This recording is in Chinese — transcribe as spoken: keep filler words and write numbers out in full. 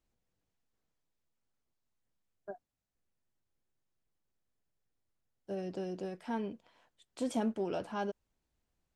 对对对，看之前补了他的。